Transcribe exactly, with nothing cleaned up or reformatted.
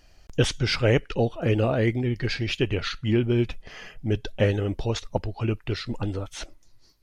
Es beschreibt auch eine eigene Geschichte der Spielwelt mit einem postapokalyptischen Ansatz.